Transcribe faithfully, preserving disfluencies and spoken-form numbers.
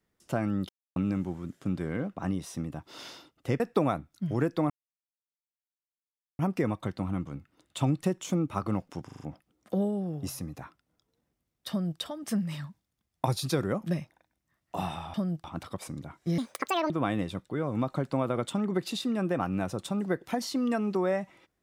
비슷한 없는 부분, 분들 많이 있습니다. 데뷔 동안 음. 오랫동안 함께 음악 활동하는 분 정태춘 박은옥 부부 오. 있습니다. 전 처음 듣네요. 아 진짜로요? 네. 아, 전 안타깝습니다. 예. 갑자기 앨범도 많이 내셨고요. 음악 활동하다가 천구백칠십 년대 만나서 천구백팔십 년도에